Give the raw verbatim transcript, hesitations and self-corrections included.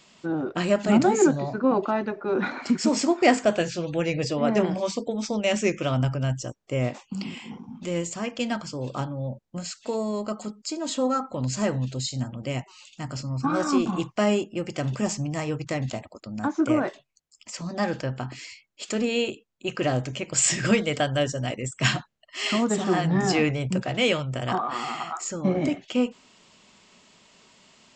うん。あ、やっぱりド7イツの、ユーロってすごいお買い得。そう、すごく安かったです、そのボーリング場は。でももうええ。そこもそんな安いプランがなくなっちゃって。うん。で、最近なんかそう、あの、息子がこっちの小学校の最後の年なので、なんかその友達いっあぱい呼びたい、もうクラスみんな呼びたいみたいなことになあ、あ、すごって、い。そうなるとやっぱ、一人いくらだと結構すごい値段になるじゃないですか。そうでしょうね。さんじゅうにんうん。とかね、呼んだら。ああ、えそう。で、え。結